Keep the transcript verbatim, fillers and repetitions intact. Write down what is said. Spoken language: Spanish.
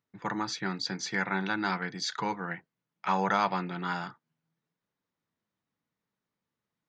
Información se encierra en la nave Discovery, ahora abandonada.